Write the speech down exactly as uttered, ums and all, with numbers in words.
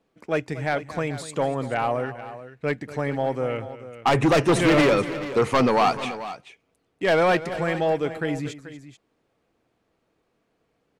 like to have claim stolen valor. They like to claim all the. I do like those videos. Know, They're fun to watch. Yeah, they like to claim all the crazy.